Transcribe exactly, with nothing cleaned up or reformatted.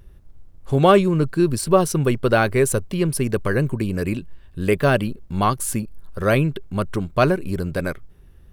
ஹுமாயூனுக்கு விசுவாசம் வைப்பதாக சத்தியம் செய்த பழங்குடியினரில் லெகாரி, மாக்ஸி, ரைண்ட் மற்றும் பலர் இருந்தனர்.